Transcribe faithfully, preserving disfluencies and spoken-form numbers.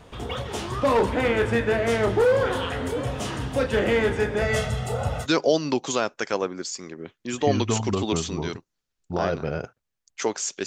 Both hands in the air. Put your hands in the air. yüzde on dokuz hayatta kalabilirsin gibi. yüzde on dokuz kurtulursun diyorum. Vay be. Çok spesifik.